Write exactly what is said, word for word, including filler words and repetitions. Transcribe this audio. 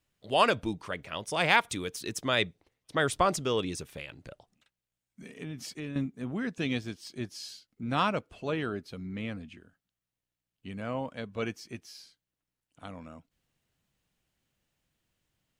want to boo Craig Counsell. I have to. It's it's my it's my responsibility as a fan, Bill. And it's and the weird thing is it's it's not a player, it's a manager. You know, but it's it's I don't know.